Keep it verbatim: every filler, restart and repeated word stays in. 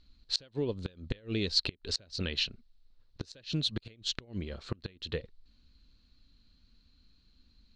Several of them barely escaped assassination. The sessions became stormier from day to day.